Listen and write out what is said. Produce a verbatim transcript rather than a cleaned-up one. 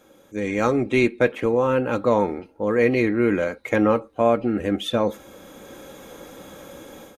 The Yang di Pertuan Agong or any ruler cannot pardon himself.